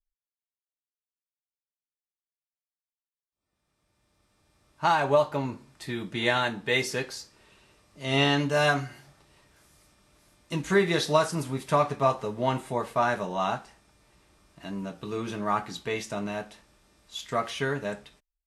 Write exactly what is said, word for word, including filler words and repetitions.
Hi, welcome to Beyond Basics. And um, in previous lessons we've talked about the one four five a lot, and the blues and rock is based on that structure, that